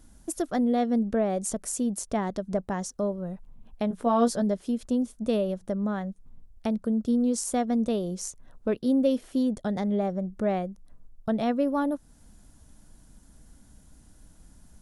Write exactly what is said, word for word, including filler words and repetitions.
The feast of unleavened bread succeeds that of the Passover, and falls on the fifteenth day of the month, and continues seven days, wherein they feed on unleavened bread, on every one of